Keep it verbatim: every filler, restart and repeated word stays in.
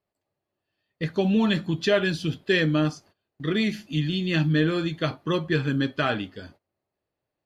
Es común escuchar en sus temas riffs y líneas melódicas propias de Metallica.